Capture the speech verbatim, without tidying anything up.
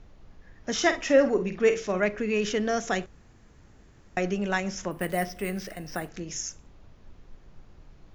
A shared trail would be great for recreational cycling, guiding lines for pedestrians and cyclists.